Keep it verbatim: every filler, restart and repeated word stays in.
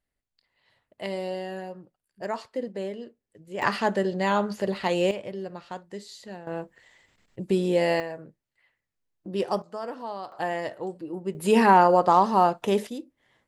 آمم، راحة البال دي أحد النِعَم في الحياة اللي ما حدش بي بيقدّرها آآ وب وبيدّيها وضعها كافي.